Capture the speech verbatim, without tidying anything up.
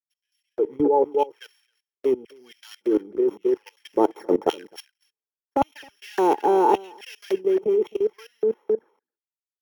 but you also enjoy doing business much sometimes. Uh, uh, I like vacation.